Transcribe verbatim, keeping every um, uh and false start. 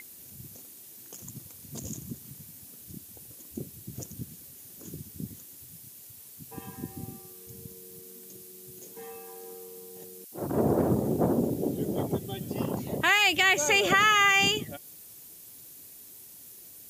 Hi guys, say hi.